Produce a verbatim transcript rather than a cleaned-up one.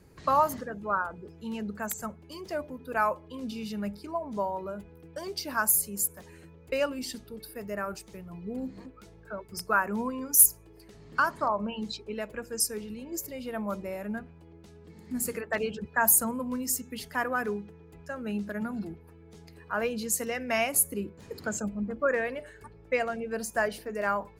pós-graduado em Educação Intercultural Indígena Quilombola, antirracista pelo Instituto Federal de Pernambuco, campus Guarulhos. Atualmente, ele é professor de Língua Estrangeira Moderna na Secretaria de Educação do município de Caruaru, também em Pernambuco. Além disso, ele é mestre em Educação Contemporânea pela Universidade Federal